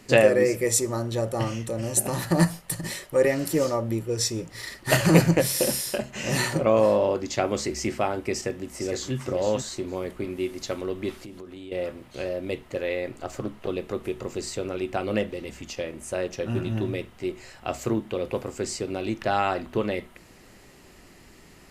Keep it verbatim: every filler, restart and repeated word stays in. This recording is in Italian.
Cioè, direi che si mangia tanto, onestamente. Vorrei anch'io un hobby così. però diciamo si, si fa anche servizi verso il prossimo e quindi diciamo l'obiettivo lì è eh, mettere a frutto le proprie professionalità, non è beneficenza, eh, cioè quindi tu Mhm. metti a frutto la tua professionalità, il tuo network